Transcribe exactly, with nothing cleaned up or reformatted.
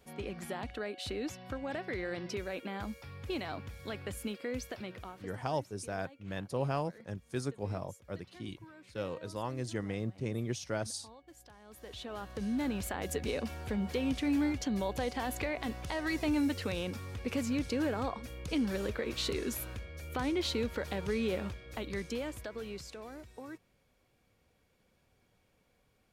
The exact right shoes for whatever you're into right now. You know, like the sneakers that make office. Your health is that like mental health and physical health are the key. So as long as you're maintaining your stress. All the styles that show off the many sides of you, from daydreamer to multitasker and everything in between, because you do it all in really great shoes. Find a shoe for every you at your D S W store or